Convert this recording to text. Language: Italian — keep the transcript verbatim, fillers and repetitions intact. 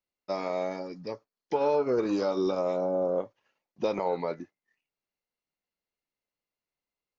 da, da poveri alla- da nomadi.